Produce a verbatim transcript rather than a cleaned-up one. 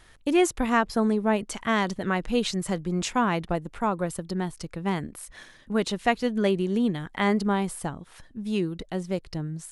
It is perhaps only right to add that my patience had been tried by the progress of domestic events, which affected Lady Lena and myself, viewed as victims.